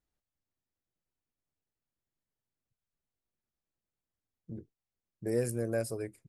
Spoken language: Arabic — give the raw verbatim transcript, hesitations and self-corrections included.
بإذن الله يا صديقي.